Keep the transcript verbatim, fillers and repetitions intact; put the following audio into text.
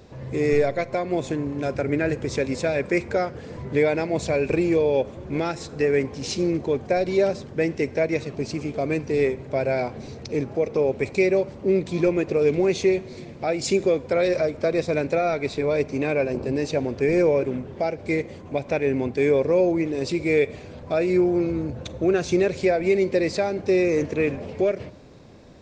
Eh, acá estamos en la terminal especializada de pesca, le ganamos al río más de veinticinco hectáreas, veinte hectáreas específicamente para el puerto pesquero, un kilómetro de muelle, hay cinco hectáreas a la entrada que se va a destinar a la Intendencia de Montevideo, va a haber un parque, va a estar el Montevideo Rowing, así que hay un, una sinergia bien interesante entre el puerto